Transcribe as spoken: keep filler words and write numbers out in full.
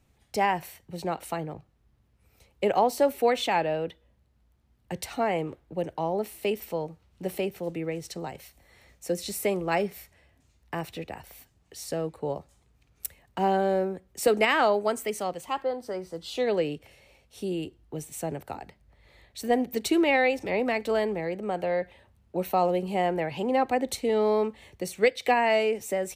death was not final. It also foreshadowed a time when all of faithful, the faithful will be raised to life. So it's just saying life after death. So cool. Um, so now, once they saw this happen, so they said, surely he was the Son of God. So then the two Marys, Mary Magdalene, Mary the mother, were following him. They were hanging out by the tomb. This rich guy says